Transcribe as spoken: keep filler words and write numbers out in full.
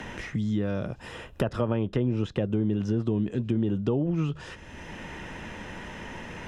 puis euh, quatre-vingt-quinze jusqu'à deux mille dix deux mille douze.